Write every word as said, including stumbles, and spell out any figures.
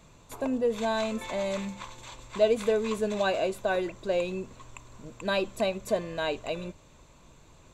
custom designs, and that is the reason why I started playing nighttime tonight. I mean